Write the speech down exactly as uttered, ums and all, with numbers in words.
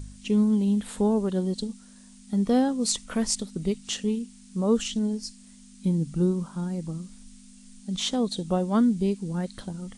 June leaned forward a little, and there was the crest of the big tree, motionless in the blue high above, and sheltered by one big white cloud.